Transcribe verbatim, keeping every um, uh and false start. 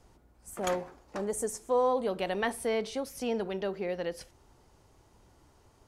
So when this is full, you'll get a message. You'll see in the window here that it's